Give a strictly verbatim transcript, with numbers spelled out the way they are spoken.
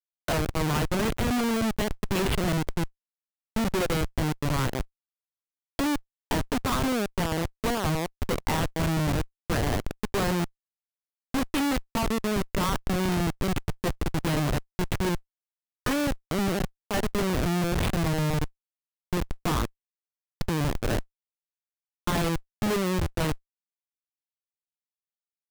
of the library and the investigation into who did it and why. And at the bottom of that as well, to add one more thread, was looking at how we got me interested to begin with, because I have an incredibly emotional response to it. I feel like